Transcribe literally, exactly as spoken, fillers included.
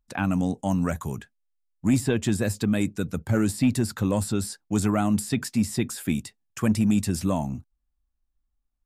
animal on record. Researchers estimate that the Perucetus colossus was around sixty-six feet, twenty meters long,